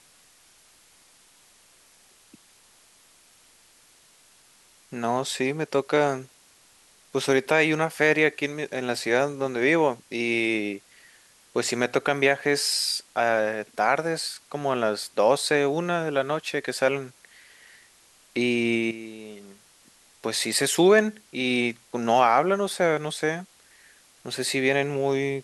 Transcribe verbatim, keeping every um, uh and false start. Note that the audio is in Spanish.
No, sí, me toca. Pues ahorita hay una feria aquí en, mi- en la ciudad donde vivo y pues sí me tocan viajes a tardes, como a las doce una de la noche que salen y pues sí se suben y no hablan, o sea, no sé, no sé si vienen muy